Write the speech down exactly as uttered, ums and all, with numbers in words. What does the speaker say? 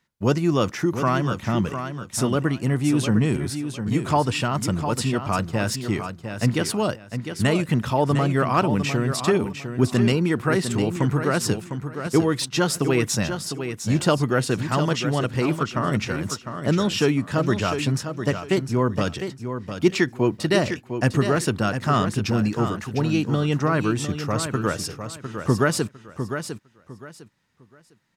Whether you love true crime or comedy, celebrity interviews or news, you call the shots on what's in your podcast queue. And guess what? Now you can call them on your auto insurance too with the Name Your Price tool from Progressive. It works just the way it sounds. You tell Progressive how much you want to pay for car insurance, and they'll show you coverage options that fit your budget. Get your quote today at Progressive dot com to join the over twenty-eight million drivers who trust Progressive. Progressive. Progressive. Progressive. Progressive.